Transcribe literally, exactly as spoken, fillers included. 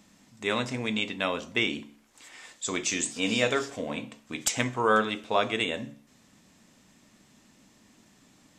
The only thing we need to know is B. So we choose any other point. We temporarily plug it in.